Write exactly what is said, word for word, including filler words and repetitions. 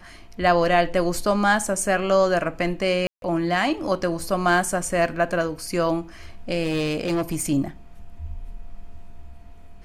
laboral? ¿Te gustó más hacerlo de repente online o te gustó más hacer la traducción eh, en oficina?